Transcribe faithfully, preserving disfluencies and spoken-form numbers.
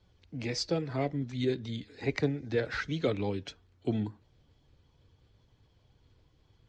Gestern haben wir die Hecken der Schwiegerleut um